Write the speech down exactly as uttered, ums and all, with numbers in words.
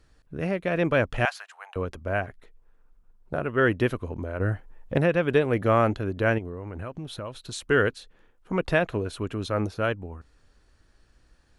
They had got in by a passage window at the back. Not a very difficult matter, and had evidently gone to the dining room and helped themselves to spirits from a tantalus which was on the sideboard.